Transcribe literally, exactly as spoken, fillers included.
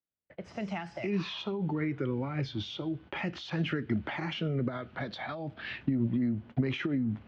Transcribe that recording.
It's fantastic. It is so great that Elias is so pet-centric and passionate about pets' health. You you make sure you